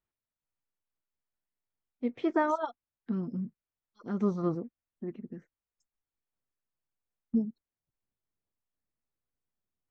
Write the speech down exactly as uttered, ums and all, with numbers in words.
え、ピザは、うんうん。あ、どうぞどうぞ。続けてください。うん